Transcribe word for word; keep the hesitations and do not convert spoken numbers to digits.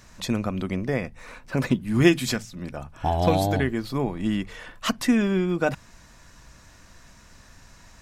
치는 감독인데 상당히 유해주셨습니다. 아. 선수들에게서도 이 하트가